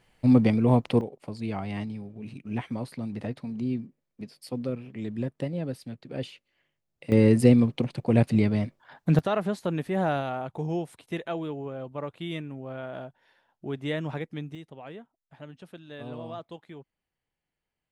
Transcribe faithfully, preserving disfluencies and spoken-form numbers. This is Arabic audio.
هم بيعملوها بطرق فظيعة يعني، واللحمة أصلا بتاعتهم دي بتتصدر لبلاد تانية، بس ما بتبقاش آه، زي ما بتروح تاكلها في اليابان. انت تعرف يا اسطى ان فيها كهوف كتير قوي وبراكين و... وديان وحاجات من دي طبيعيه. احنا بنشوف ال- اللي هو اه، بقى طوكيو